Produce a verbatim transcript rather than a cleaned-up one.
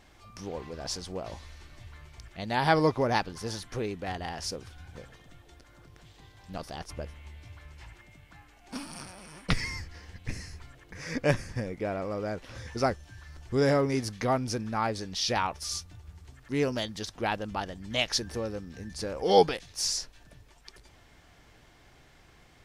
brought with us as well. And now have a look at what happens. This is pretty badass. So, not that, but God, I love that. It's like, who the hell needs guns and knives and shouts? Real men just grab them by the necks and throw them into orbits.